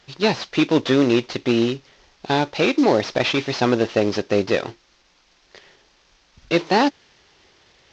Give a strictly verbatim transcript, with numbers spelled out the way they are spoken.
yes, people do need to be uh, paid more, especially for some of the things that they do. If that